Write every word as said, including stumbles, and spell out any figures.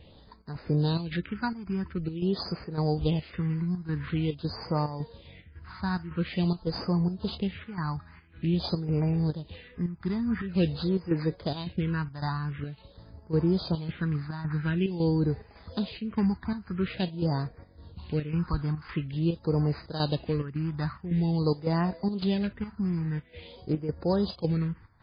Afinal, de que valeria tudo isso se não houvesse um lindo dia de sol? Sabe, você é uma pessoa muito especial. Isso me lembra um grande rodízio de carne na brasa. Por isso a nossa amizade vale ouro, assim como o canto do Xavier. Porém, podemos seguir por uma estrada colorida rumo a um lugar onde ela termina. E depois, como não